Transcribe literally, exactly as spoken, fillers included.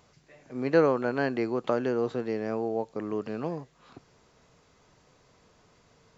middle of the night they go toilet also they never walk alone you know